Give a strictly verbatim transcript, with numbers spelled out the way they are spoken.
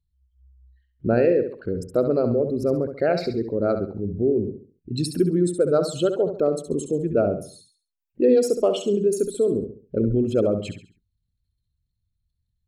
Na época, estava na moda usar uma caixa decorada com o bolo e distribuir os pedaços já cortados para os convidados. E aí essa parte não me decepcionou. Era um bolo gelado de